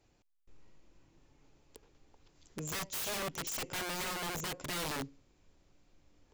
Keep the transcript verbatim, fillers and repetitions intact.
зачем ты все каналы нам закрыли